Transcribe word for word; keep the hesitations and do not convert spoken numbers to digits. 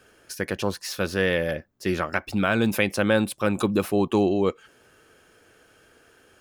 c'était quelque chose qui se faisait, tu sais, genre rapidement, là, une fin de semaine, tu prends une couple de photos.